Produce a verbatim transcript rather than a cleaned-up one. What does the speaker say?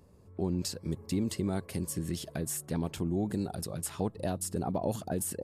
Und mit dem Thema kennt sie sich als Dermatologin, also als Hautärztin, aber auch als